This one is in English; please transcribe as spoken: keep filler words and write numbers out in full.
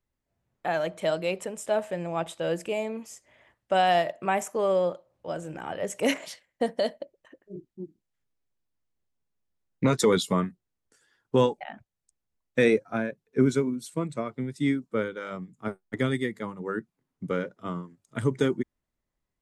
at like tailgates and stuff and watch those games. But my school was not as good. That's always fun. Well, Yeah. hey, I it was it was fun talking with you, but um I, I gotta get going to work. But um I hope that we